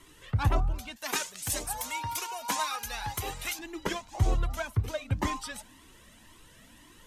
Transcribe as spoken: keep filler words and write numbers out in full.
I help them get to heaven. Sex with me, put them on cloud nine. Came to New York, all the rest play the benches.